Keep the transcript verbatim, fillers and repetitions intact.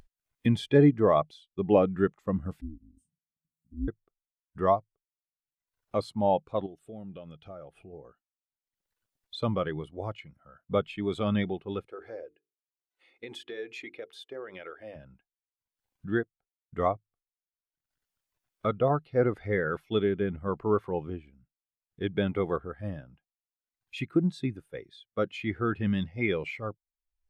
In steady drops, the blood dripped from her feet. Drip, drop. A small puddle formed on the tile floor. Somebody was watching her, but she was unable to lift her head. Instead, she kept staring at her hand. Drip, drop. A dark head of hair flitted in her peripheral vision. It bent over her hand. She couldn't see the face, but she heard him inhale sharp.